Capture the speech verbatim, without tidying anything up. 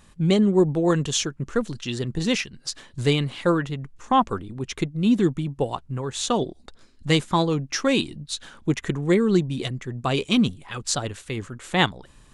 Men were born to certain privileges and positions. They inherited property which could neither be bought nor sold. They followed trades which could rarely be entered by any outside a favored family.